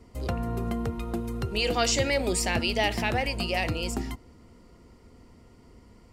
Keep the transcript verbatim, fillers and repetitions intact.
بود. میرهاشم موسوی در خبری دیگر نیز